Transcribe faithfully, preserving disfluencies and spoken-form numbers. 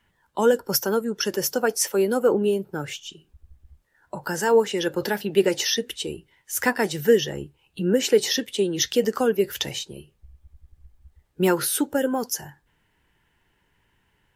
Oleg postanowił przetestować swoje nowe umiejętności. Okazało się, że potrafi biegać szybciej, skakać wyżej i myśleć szybciej niż kiedykolwiek wcześniej. Miał supermoce.